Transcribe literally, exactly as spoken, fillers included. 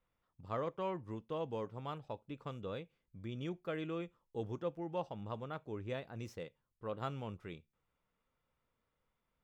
ভাৰতৰ দ্ৰুত বৰ্ধমান শক্তিখণ্ডই বিনিয়োগকাৰীলৈ অভূতপূৰ্ব সম্ভাৱনা কঢ়িয়াই আনিছেঃ প্ৰধানমন্ত্ৰী